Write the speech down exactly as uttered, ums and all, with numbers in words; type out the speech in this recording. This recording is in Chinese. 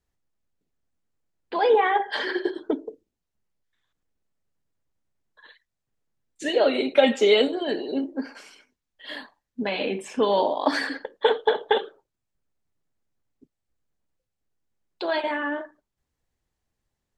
对呀，只有一个节日，没错。对呀，